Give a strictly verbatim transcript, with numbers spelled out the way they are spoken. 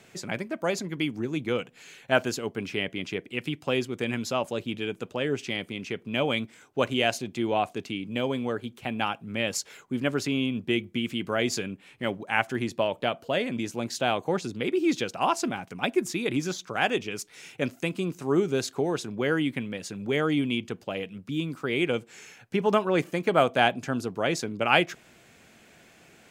And I think that Bryson could be really good at this Open Championship if he plays within himself like he did at the Players Championship, knowing what he has to do off the tee, knowing where he cannot miss. We've never seen big, beefy Bryson, you know, after he's bulked up, play in these link-style courses. Maybe he's just awesome at them. I can see it. He's a strategist and thinking through this course and where you can miss and where you need to play it and being creative. People don't really think about that in terms of Bryson, but I... Tr-